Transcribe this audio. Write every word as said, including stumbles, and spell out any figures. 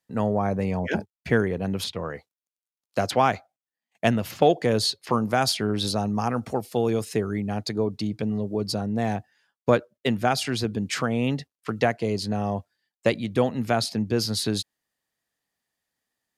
know why they own yeah. it. Period. End of story. That's why. And the focus for investors is on modern portfolio theory, not to go deep in the woods on that. But investors have been trained for decades now that you don't invest in businesses